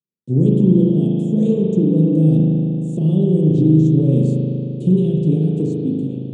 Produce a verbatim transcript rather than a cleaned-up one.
Breaking the law, praying to one God, following Jewish ways. King Antiochus became